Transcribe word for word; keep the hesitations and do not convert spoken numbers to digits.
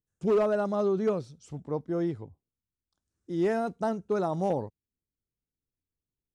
pudo haber amado Dios, su propio Hijo. Y era tanto el amor